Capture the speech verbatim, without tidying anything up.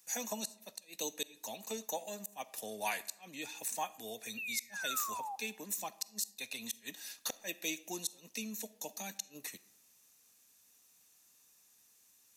香港嘅司法制度被港區國安法破壞，參與合法和平而且係符合基本法精神嘅競選，卻係被冠上顛覆國家政權